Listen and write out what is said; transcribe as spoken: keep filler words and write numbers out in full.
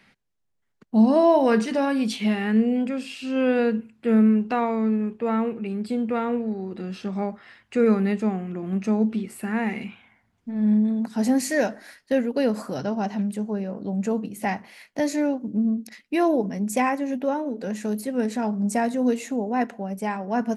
哦，我记得以前就是，嗯，到端午临近端午的时候，就有那种龙舟比赛。嗯，好像是，就如果有河的话，他们就会有龙舟比赛。但是，嗯，因为我们家就是端午的时候，基本上我们家就会去我外婆家，我外婆